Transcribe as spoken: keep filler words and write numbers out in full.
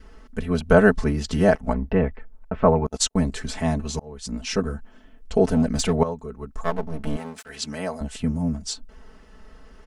But he was better pleased yet when Dick, a fellow with a squint whose hand was always in the sugar, told him that Mister Wellgood would probably be in for his mail in a few moments.